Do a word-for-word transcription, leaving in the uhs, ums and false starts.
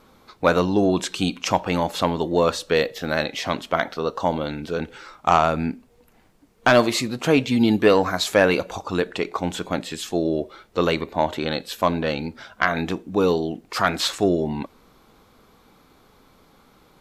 where the Lords keep chopping off some of the worst bits and then it shunts back to the Commons. And um, and obviously the trade union bill has fairly apocalyptic consequences for the Labour Party and its funding, and will transform